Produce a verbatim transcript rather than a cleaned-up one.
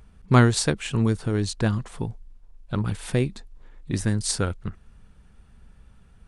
My reception with her is doubtful, and my fate is then certain.